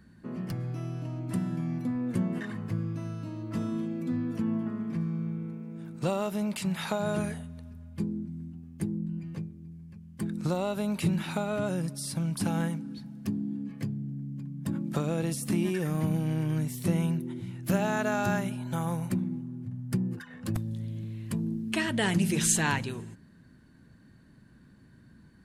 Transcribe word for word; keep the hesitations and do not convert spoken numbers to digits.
Loving can hurt. Loving can hurt sometimes, but it's the only thing that I know. Cada aniversário